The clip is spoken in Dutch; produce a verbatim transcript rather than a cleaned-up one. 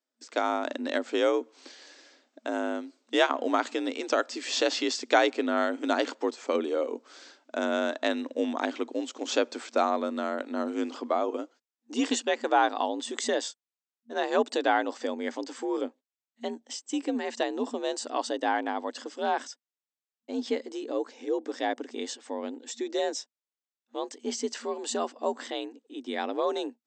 het K en de R V O. Uh, ja, om eigenlijk in een interactieve sessie eens te kijken naar hun eigen portfolio. Uh, en om eigenlijk ons concept te vertalen naar, naar hun gebouwen. Die gesprekken waren al een succes. En hij hoopt er daar nog veel meer van te voeren. En stiekem heeft hij nog een wens als hij daarnaar wordt gevraagd. Eentje die ook heel begrijpelijk is voor een student. Want is dit voor hemzelf ook geen ideale woning?